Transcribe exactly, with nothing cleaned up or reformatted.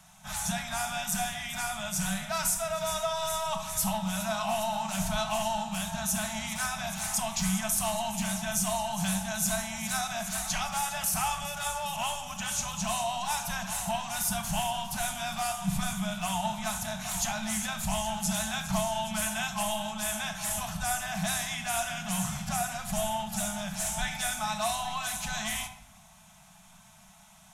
زینب زینب زینب دست بره بالا صابر عارف عابد زینب زاکی ساجد زاهد زینب جبل صبر و اوج شجاعت وارث فاطمه وقف ولایت جلیل فاضل کامل عالمه دختر حیدر دختر فاطمه بین ملائکه